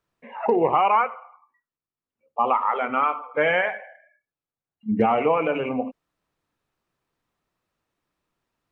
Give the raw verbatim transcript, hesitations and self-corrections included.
وهرب طلع على ناقته، قالوا له للمختار